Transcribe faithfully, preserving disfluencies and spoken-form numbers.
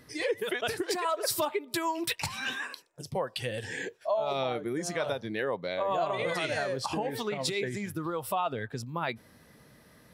This child is fucking doomed. This poor kid. Oh, uh, at least God. he got that De Niro bag. Oh, don't know how to have a Hopefully Jay-Z's the real father, because my